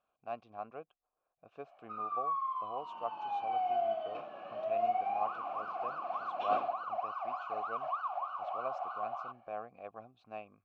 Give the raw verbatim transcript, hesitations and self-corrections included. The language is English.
nineteen hundred, a fifth removal, the whole structure solidly rebuilt, containing the martyred president, his wife, and their three children, as well as the grandson bearing Abraham's name.